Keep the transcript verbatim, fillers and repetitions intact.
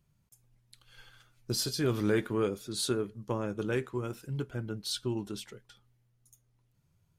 The City of Lake Worth is served by the Lake Worth Independent School District.